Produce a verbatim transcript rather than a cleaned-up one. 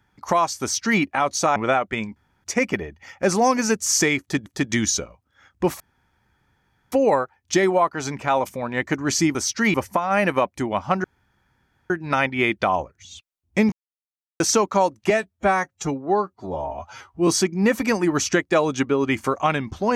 cross the street outside without being ticketed, as long as it's safe to, to do so. Before, jaywalkers in California could receive a street a fine of up to one hundred ninety-eight dollars. In the so-called Get Back to Work law will significantly restrict eligibility for unemployment